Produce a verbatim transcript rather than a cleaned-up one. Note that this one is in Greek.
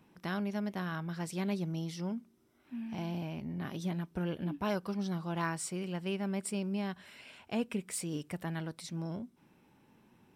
lockdown είδαμε τα μαγαζιά να γεμίζουν, mm. ε, να, για να, προ, να πάει ο κόσμος να αγοράσει. Δηλαδή είδαμε έτσι μια έκρηξη καταναλωτισμού.